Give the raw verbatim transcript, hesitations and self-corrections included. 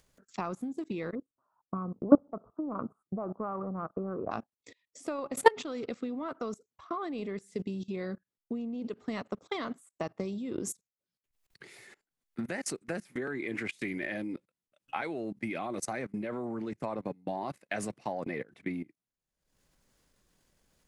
thousands of years um, with the plants that grow in our area. So essentially, if we want those pollinators to be here, we need to plant the plants that they use. That's that's very interesting. And I will be honest, I have never really thought of a moth as a pollinator, to be